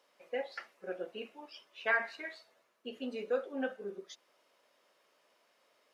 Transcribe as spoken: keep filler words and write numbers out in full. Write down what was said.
projectes, prototipus, xarxes i fins i tot una producció.